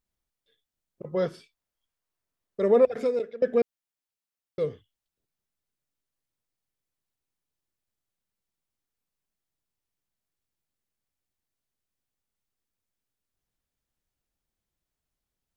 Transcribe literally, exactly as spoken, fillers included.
No, pues, pero bueno, Alexander, ¿qué me cuentas?